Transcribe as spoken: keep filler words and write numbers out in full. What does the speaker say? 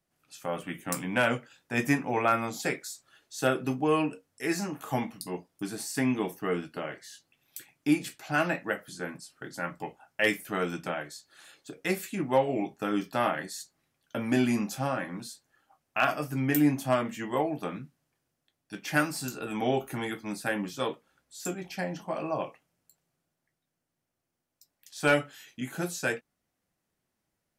as far as we currently know, they didn't all land on six. So the world isn't comparable with a single throw of the dice. Each planet represents, for example, a throw of the dice. So if you roll those dice a million times, out of the million times you roll them, the chances of them all coming up on the same result suddenly change quite a lot. So you could say